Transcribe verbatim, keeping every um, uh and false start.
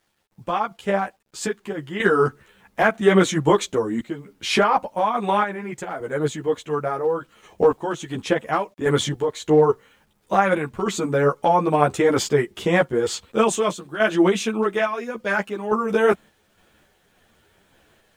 Bobcat Sitka gear at the M S U bookstore. You can shop online anytime at M S U bookstore dot org, or of course you can check out the M S U bookstore live and in person there on the Montana State campus. They also have some graduation regalia back in order there.